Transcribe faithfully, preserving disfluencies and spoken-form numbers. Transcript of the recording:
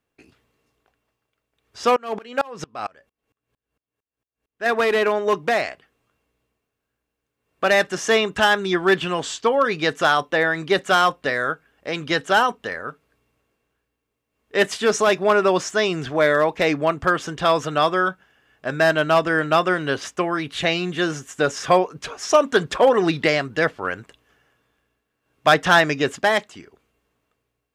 So nobody knows about it. That way they don't look bad. But at the same time, the original story gets out there and gets out there and gets out there. It's just like one of those things where, okay, one person tells another, and then another, another, and the story changes. It's this whole, something totally damn different by the time it gets back to you.